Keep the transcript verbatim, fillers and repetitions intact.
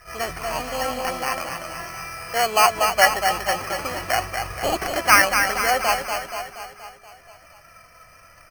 You know, tangling and that. There are lots of residents and each design for your dog.